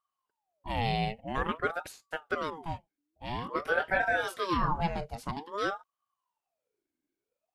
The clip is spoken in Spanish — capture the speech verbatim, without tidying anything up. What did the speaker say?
Eh, no recuerdo exactamente. Eh, ¿no te recuerdas? Obviamente, ¿sabes?